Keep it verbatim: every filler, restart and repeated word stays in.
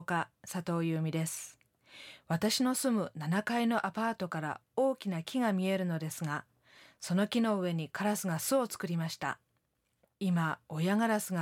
家、佐藤由美です。私の住むななかいのアパートから大きな木が見えるのですが、その木の上にカラスが巣を作りました。今、親ガラスが